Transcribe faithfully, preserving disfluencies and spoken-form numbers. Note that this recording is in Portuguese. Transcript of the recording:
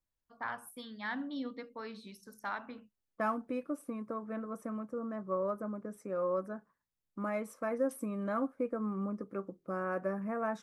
Tá assim, a mil depois disso, sabe? Tá um pico sim, tô vendo você muito nervosa, muito ansiosa, mas faz assim, não fica muito preocupada, relaxa